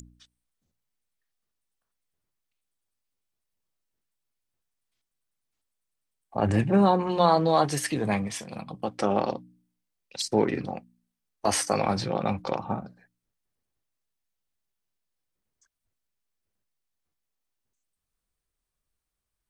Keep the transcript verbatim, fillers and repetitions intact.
あ、自分はあんまあの味好きじゃないんですよね。なんかバター醤油のパスタの味はなんか、はい。